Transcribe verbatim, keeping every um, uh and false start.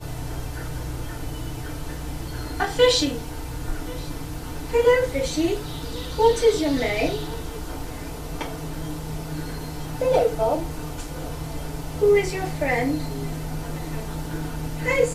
A fishy. Hello, fishy. What is your name? Hello, Bob. Who is your friend? Hi.